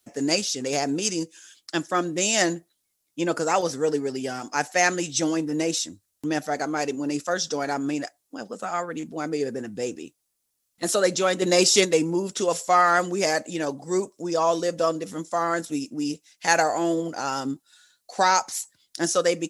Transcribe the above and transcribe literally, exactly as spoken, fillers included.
the nation. They had meetings. And from then, you know, because I was really, really young, my family joined the nation. Matter of fact, I might have, when they first joined, I mean, well, was I already born? I may have been a baby. And so they joined the nation. They moved to a farm. We had, you know, group. We all lived on different farms. We we had our own um, crops. And so they became